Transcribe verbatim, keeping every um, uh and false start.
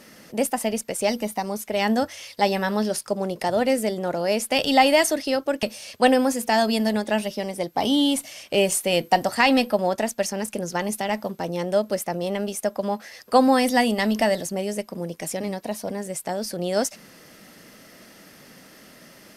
de esta serie especial que estamos creando. La llamamos Los Comunicadores del Noroeste, y la idea surgió porque, bueno, hemos estado viendo en otras regiones del país, este, tanto Jaime como otras personas que nos van a estar acompañando, pues también han visto cómo, cómo es la dinámica de los medios de comunicación en otras zonas de Estados Unidos.